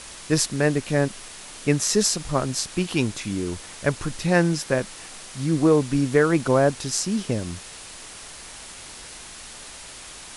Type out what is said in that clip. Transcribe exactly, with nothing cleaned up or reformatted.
This mendicant insists upon speaking to you and pretends that you will be very glad to see him.